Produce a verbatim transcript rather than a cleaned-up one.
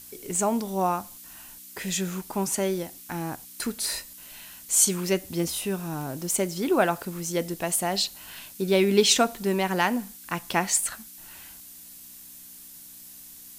endroits que je vous conseille à toutes, si vous êtes bien sûr de cette ville ou alors que vous y êtes de passage. Il y a eu l'échoppe de Merlan à Castres.